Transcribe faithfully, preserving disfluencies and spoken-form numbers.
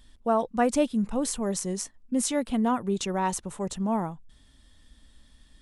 Well, by taking post horses, Monsieur cannot reach Arras before tomorrow.